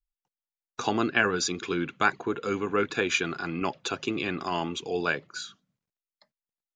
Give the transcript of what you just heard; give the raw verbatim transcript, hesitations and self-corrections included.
Common errors include backward over-rotation and not tucking in arms or legs.